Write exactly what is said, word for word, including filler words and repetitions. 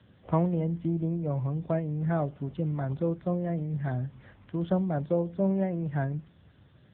同年，吉林永恒关银号组建满洲中央银行，组成满洲中央银行。